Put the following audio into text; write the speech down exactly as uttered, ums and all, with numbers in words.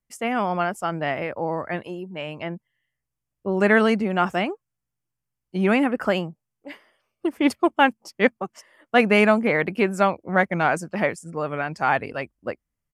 stay home on a Sunday or an evening and literally do nothing, you don't even have to clean if you don't want to. Like, they don't care. The kids don't recognize if the house is a little bit untidy. Like, like